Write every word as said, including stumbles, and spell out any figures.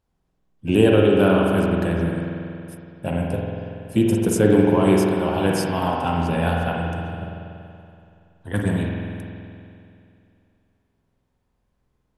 ليه الراجل ده فاز بالجائزة دي؟ فاهم انت؟ في تساجم كويس كده وحاجات اسمها وتعمل زيها، فاهم انت؟ حاجات جميلة.